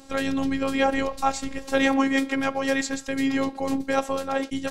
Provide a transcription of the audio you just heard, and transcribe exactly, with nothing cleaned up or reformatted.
trayendo un vídeo diario, así que estaría muy bien que me apoyarais este vídeo con un pedazo de like y ya